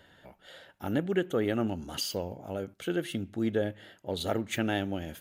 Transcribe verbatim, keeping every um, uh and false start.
A nebude to jenom maso, ale především půjde o zaručené moje